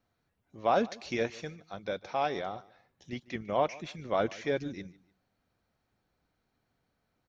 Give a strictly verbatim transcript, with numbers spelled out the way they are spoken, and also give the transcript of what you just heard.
Waldkirchen an der Thaya liegt im nördlichen Waldviertel in